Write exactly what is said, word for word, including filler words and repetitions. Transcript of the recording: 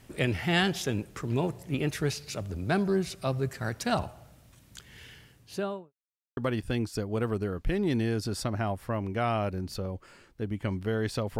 enhance and promote the interests of the members of the cartel. So everybody thinks that whatever their opinion is is somehow from God, and so they become very self